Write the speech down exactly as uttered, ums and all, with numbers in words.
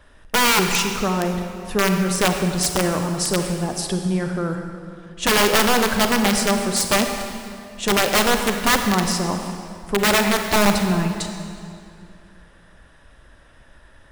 "Oh," she cried, throwing herself in despair on a sofa that stood near her. "Shall I ever recover my self-respect? Shall I ever forgive myself for what I have done tonight?"